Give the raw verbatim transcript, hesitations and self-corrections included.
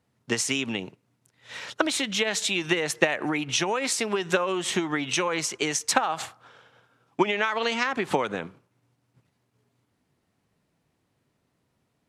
this evening. Let me suggest to you this, that rejoicing with those who rejoice is tough when you're not really happy for them.